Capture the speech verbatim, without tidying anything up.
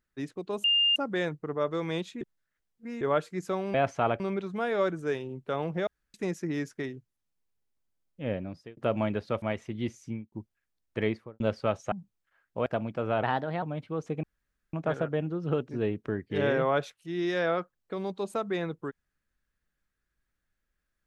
É isso que eu tô sabendo. Provavelmente, eu acho que são É a sala. números maiores aí. Então, realmente tem esse risco aí. É, não sei o tamanho da sua, mas se de cinco, três foram da sua sala, ou tá muito azarado, ou realmente você que não tá É, sabendo dos outros aí, é, porque eu acho que é o que eu não tô sabendo, porque